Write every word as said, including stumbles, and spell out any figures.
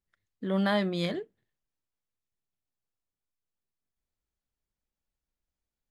Luna de miel.